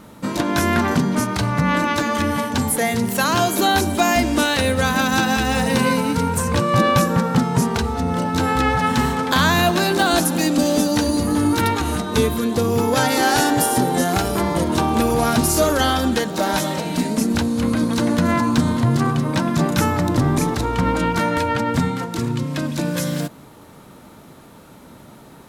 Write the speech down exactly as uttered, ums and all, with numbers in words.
Ten thousand by my right, I will not be moved, even though I am surrounded. No, I'm surrounded by you.